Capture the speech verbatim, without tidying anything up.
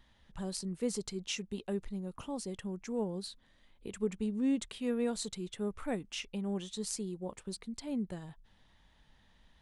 The person visited should be opening a closet or drawers. It would be rude curiosity to approach in order to see what was contained there.